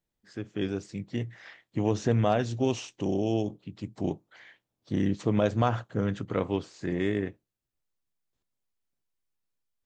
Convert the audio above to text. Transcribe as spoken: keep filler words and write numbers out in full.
que você fez assim que, que você mais gostou, que tipo, que foi mais marcante para você?